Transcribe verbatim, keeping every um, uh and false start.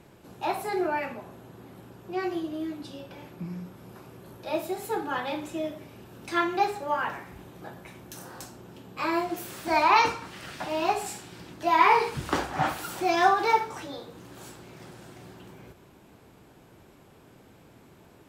Essa não é bom. No need you and Jada. Mm-hmm. This is a button to come this water. Look. And set is the soda clean.